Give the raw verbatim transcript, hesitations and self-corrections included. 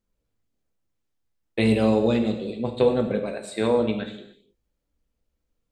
Pero bueno, tuvimos toda una preparación, imagínate.